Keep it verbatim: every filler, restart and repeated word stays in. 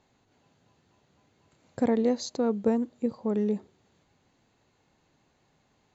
королевство бен и холли